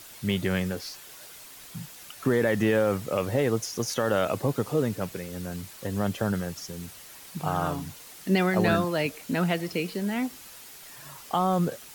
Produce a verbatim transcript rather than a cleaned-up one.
me doing this great idea of, of hey, let's let's start a, a poker clothing company and then and run tournaments and wow. um, and there were I no like no hesitation there. Um,